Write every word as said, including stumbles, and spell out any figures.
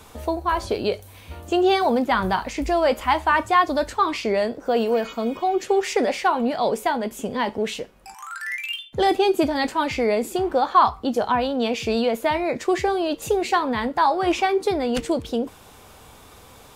风花雪月。今天我们讲的是这位财阀家族的创始人和一位横空出世的少女偶像的情爱故事。乐天集团的创始人辛格浩，一九二一年十一月三日出生于庆尚南道蔚山郡的一处贫